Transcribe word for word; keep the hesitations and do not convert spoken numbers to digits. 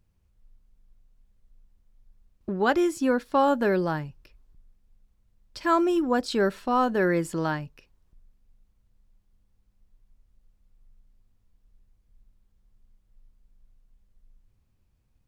What is your father like? Tell me what your father is like.